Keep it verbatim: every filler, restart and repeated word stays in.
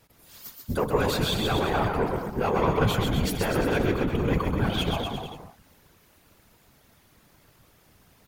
Dopo essersi laureato, lavorò presso il Ministero dell'Agricoltura e Commercio.